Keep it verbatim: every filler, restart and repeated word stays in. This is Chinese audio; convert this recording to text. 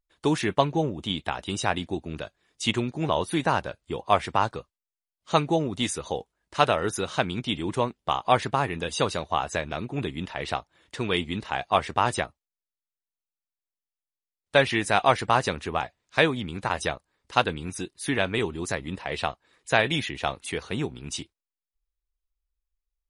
都是帮光武帝打天下立过功的，其中功劳最大的有二十八个。汉光武帝死后，他的儿子汉明帝刘庄把二十八人的肖像画在南宫的云台上，称为云台二十八将。但是在二十八将之外，还有一名大将，他的名字虽然没有留在云台上，在历史上却很有名气。